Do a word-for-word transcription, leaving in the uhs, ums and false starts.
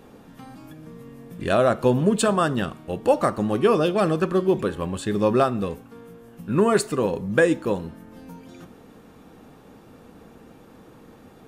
Y ahora con mucha maña, o poca como yo, da igual, no te preocupes, vamos a ir doblando nuestro bacon.